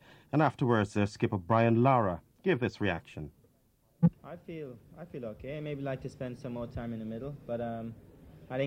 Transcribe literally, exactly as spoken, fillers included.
And afterwards, uh, skipper Brian Lara gave this reaction. I feel, I feel okay. Maybe like to spend some more time in the middle, but um,